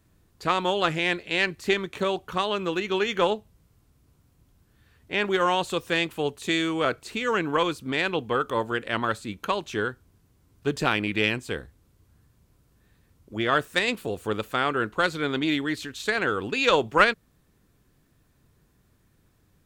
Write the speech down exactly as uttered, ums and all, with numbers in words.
Tom Olahan and Tim Kilcullen, the Legal Eagle. And we are also thankful to uh, Tyr and Rose Mandelberg over at M R C Culture, the Tiny Dancer. We are thankful for the founder and president of the Media Research Center, Leo Brent.